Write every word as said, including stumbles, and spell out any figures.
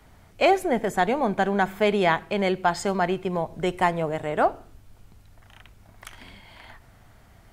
¿Es necesario montar una feria en el paseo marítimo de Caño Guerrero?